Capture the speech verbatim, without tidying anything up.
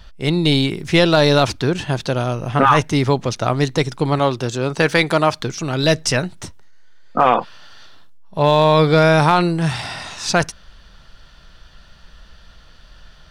inn í félagið aftur eftir að hann ja. hætti í fótbolta, hann vildi ekkert koma nálægt þessu en þeir fengu hann aftur, svona legend ja. og uh, hann sætti